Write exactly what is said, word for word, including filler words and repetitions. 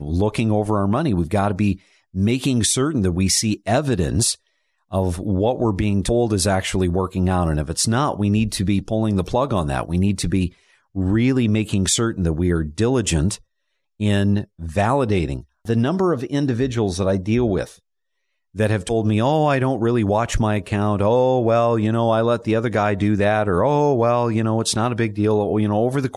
looking over our money, we've got to be making certain that we see evidence of what we're being told is actually working out. And if it's not, we need to be pulling the plug on that. We need to be really making certain that we are diligent in validating. The number of individuals that I deal with that have told me, oh, I don't really watch my account. Oh, well, you know, I let the other guy do that. Or, oh, well, you know, it's not a big deal. You know, over the